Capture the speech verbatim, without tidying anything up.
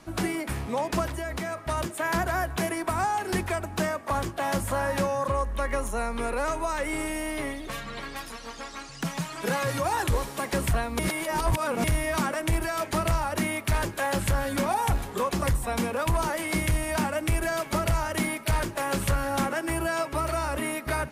नौ बजे के पाछे रे तेरी बाहर निकलते पट्टे से यो रोहतक से मेरे भाई रे यो रोहतक से मेरी अड़नी रे फरारी काटे से यो रोहतक से मेरे भाई अड़नी रे फरारी काटे से अड़नी रे फरारी काटे